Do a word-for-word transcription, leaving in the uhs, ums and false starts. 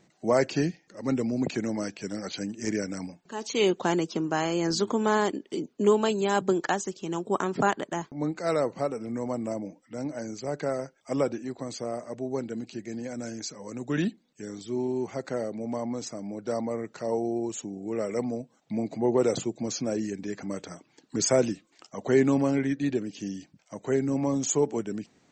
wake abinda mu muke noma kenan a can area namu. Ka ce kwanakin baya yanzu kuma noman ya bunƙasa kenan ko an faɗaɗa? Mun ƙara faɗaɗa noman namu don a yanzu haka Allah da ikonsa abubuwan da muke gani ana yin su a wani guri yanzu haka mu ma mun samu damar kawo su wurarenmu mun kuma gwada su kuma suna yi yadda ya kamata. Misali akwai noman riɗi da muke yi, akwai noman soɓo da muke